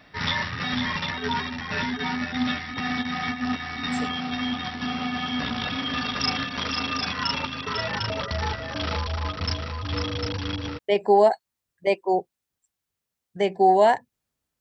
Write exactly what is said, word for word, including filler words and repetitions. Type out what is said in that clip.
Sí. De Cuba, de Cu- de Cuba